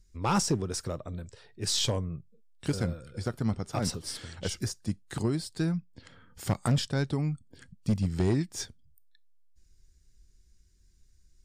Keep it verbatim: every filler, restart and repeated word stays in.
Maße, wo das gerade annimmt, ist schon... Christian, äh, ich sag dir mal ein paar Zahlen. Es ist die größte Veranstaltung, die die Welt